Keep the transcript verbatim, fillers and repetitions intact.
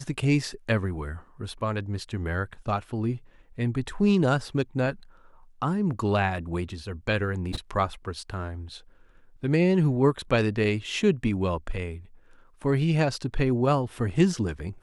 "It's the case everywhere," responded Mister Merrick thoughtfully. "And between us, McNutt, I'm glad wages are better in these prosperous times. The man who works by the day should be well paid, for he has to pay well for his living."